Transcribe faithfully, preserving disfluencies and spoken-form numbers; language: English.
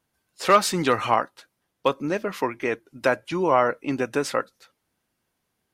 Trust in your heart, but never forget that you are in the desert.